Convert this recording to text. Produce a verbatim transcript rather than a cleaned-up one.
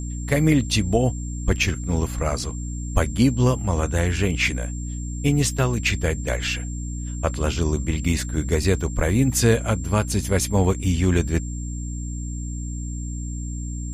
Камиль Тибо подчеркнула фразу «погибла молодая женщина» и не стала читать дальше. Отложила бельгийскую газету «Провинция» от двадцать восьмого июля две тысячи